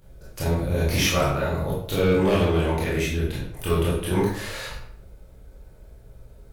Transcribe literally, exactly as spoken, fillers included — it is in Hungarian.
Kisvárdán, ott nagyon-nagyon kevés időt töltöttünk.